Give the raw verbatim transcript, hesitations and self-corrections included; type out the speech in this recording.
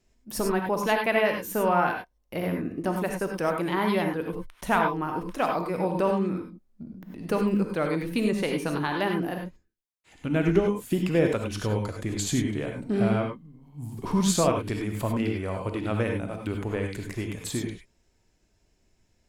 som narkosläkare så eh, de flesta uppdragen är ju ändå upp, traumauppdrag och de, de uppdragen befinner sig i sådana här länder. När du då fick veta att du ska åka till Syrien, mm. eh, hur sa du till din familj och dina vänner att du är på väg till kriget Syrien?